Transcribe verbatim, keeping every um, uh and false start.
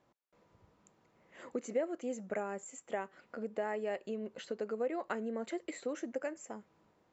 у тебя вот есть брат сестра когда я им что то говорю они молчат и слушают до конца